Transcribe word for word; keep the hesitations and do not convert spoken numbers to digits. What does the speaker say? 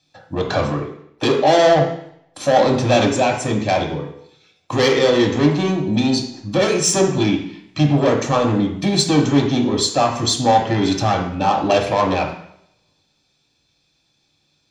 recovery. They all fall into that exact same category. Gray area drinking means, very simply, people who are trying to reduce their drinking or stop for small periods of time, not lifelong habits.